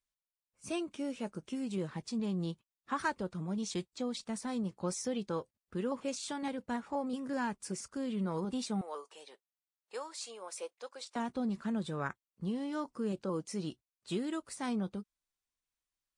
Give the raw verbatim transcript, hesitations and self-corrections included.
せんきゅうひゃくきゅうじゅうはちねんに母と共に出張した際にこっそりとプロフェッショナルパフォーミングアーツスクールのオーディションを受ける。両親を説得した後に彼女はニューヨークへと移り、じゅうろくさいの時、